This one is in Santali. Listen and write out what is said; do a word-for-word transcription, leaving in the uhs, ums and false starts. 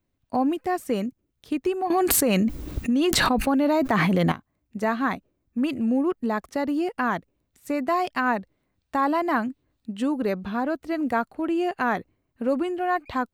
ᱚᱢᱤᱛᱟ ᱥᱮᱱ ᱠᱷᱤᱛᱤᱢᱳᱦᱚᱱ ᱥᱮᱱ ᱱᱤᱡ ᱦᱚᱯᱚᱱᱮᱨᱟᱭ ᱛᱟᱦᱮᱸᱞᱮᱱᱟ, ᱡᱟᱦᱟᱸᱭ ᱢᱤᱫ ᱢᱩᱲᱩᱫ ᱞᱟᱠᱪᱟᱨᱤᱭᱟᱹ ᱟᱨ ᱥᱮᱫᱟᱭ ᱟᱨ ᱛᱟᱞᱟᱱᱟᱝ ᱡᱩᱜᱽᱨᱮ ᱵᱷᱟᱨᱚᱛ ᱨᱮᱱ ᱜᱟᱹᱠᱷᱩᱲᱤᱭᱟᱹ ᱟᱨ ᱨᱚᱵᱤᱱᱫᱨᱚᱱᱟᱛᱷ ᱴᱷᱟᱠᱩᱨ